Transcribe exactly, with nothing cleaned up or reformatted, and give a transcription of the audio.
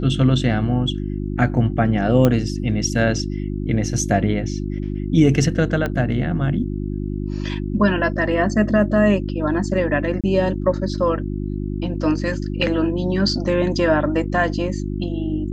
solo seamos acompañadores en estas, en esas tareas. ¿Y de qué se trata la tarea, Mari? Bueno, la tarea se trata de que van a celebrar el Día del Profesor, entonces eh, los niños deben llevar detalles y